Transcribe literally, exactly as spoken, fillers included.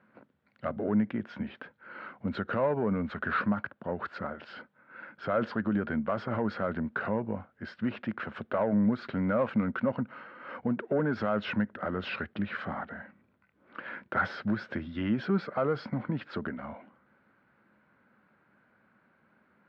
Aber ohne geht's nicht. Unser Körper und unser Geschmack braucht Salz. Salz reguliert den Wasserhaushalt im Körper, ist wichtig für Verdauung, Muskeln, Nerven und Knochen und ohne Salz schmeckt alles schrecklich fade. Das wusste Jesus alles noch nicht so genau.